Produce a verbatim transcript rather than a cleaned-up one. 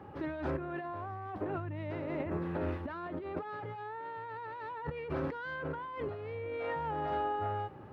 Nuestros corazones la llevaré a Disco Manía.